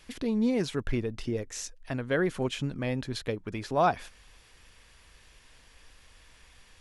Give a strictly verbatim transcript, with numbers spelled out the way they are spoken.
fifteen years, repeated T X, and a very fortunate man to escape with his life.